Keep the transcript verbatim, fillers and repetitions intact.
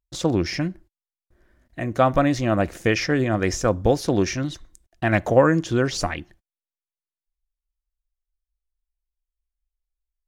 solution. And companies, you know, like Fisher, you know, they sell both solutions. And according to their site,